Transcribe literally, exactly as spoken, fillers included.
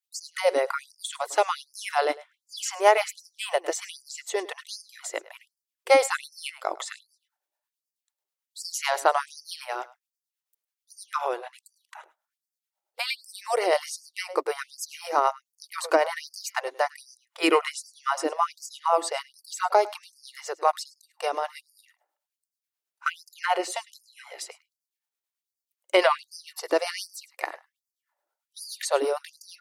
T V-kanavit osuvat samalle kivälle, niin sen järjestettiin niin, että siniset syntynyt hiljaisempina, keisarin kirkkauksella. Siellä sanoi hiljaa, pahoillani kulta. Lili murheellisesti pekkopyjämässä hihaa, koska en enää kistänyt näkyy, kiirudistamaan sen maagisen lauseen, että saa kaikki mieliset lapset tukemaan hyviä. Haluatko nähdä syntyjäsi? En ole kiinnyt sitä vielä itsekään. Yksi oli joutunut jo.